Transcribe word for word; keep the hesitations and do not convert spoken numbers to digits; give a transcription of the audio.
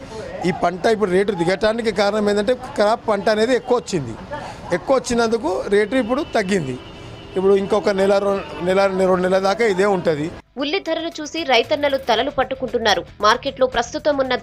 ఈ పంట ఇప్పుడు రేటు దిగటానికి కారణం ఏంటంటే క్రాప్ పంట అనేది ఎక్కువ వచ్చింది, ఎక్కువ వచ్చినందుకు రేటు ఇప్పుడు తగ్గింది. ఇప్పుడు ఇంకొక నెల నెల రెండు నెలల దాకా ఇదే ఉంటుంది. ఉల్లి ధరలు చూసి రైతన్నలు తలలు పట్టుకుంటున్నారు. మార్కెట్లో ప్రస్తుతం ఉన్న